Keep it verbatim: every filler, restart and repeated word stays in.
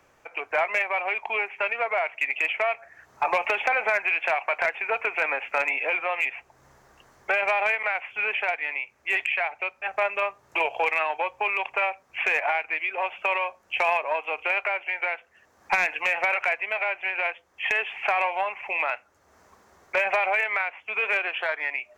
در محورهای کوهستانی و برفگیری کشور همراه داشتن زنجیر چرخ و تجهیزات زمستانی الزامی است. محورهای مسدود شریانی: یک شهداد مهبندان، دو خرم‌آباد پل‌لختر، سه اردبیل آستارا، چهار آزادراه قزوین رشت، پنج محور قدیم قزوین رشت، شش سراوان فومن. محورهای مسدود غیر شریانی: